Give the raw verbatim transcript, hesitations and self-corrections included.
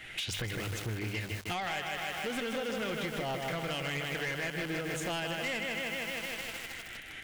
Just thinking about this movie again. All right, listeners, let us know what you thought. Comment on our Instagram at Movies on the Side. And